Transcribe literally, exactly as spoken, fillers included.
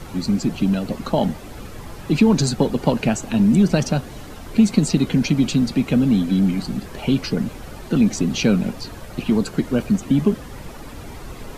musings at gmail dot com. If you want to support the podcast and newsletter, please consider contributing to become an E V Musings patron. The link's in the show notes. If you want a quick reference ebook,